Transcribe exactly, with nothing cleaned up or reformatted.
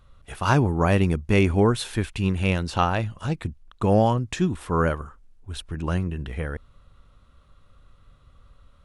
If I were riding a bay horse fifteen hands high, I could go on too forever, whispered Langdon to Harry.